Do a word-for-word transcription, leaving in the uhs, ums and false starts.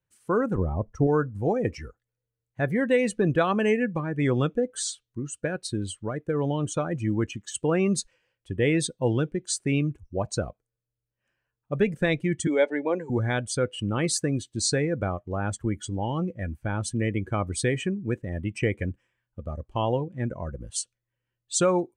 further out toward Voyager. Have your days been dominated by the Olympics? Bruce Betts is right there alongside you, which explains today's Olympics-themed What's Up. A big thank you to everyone who had such nice things to say about last week's long and fascinating conversation with Andy Chaikin about Apollo and Artemis. So,